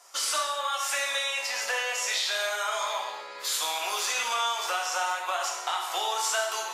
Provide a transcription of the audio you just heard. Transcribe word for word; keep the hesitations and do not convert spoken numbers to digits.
Somos sementes desse chão, somos irmãos das águas, a força do